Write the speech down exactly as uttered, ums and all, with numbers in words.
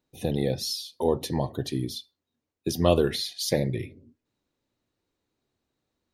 Phineas, or Timocrates, his mother's Sandy.